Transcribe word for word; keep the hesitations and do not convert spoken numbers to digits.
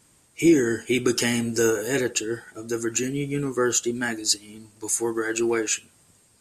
Here he became the editor of the Virginia University Magazine before graduation.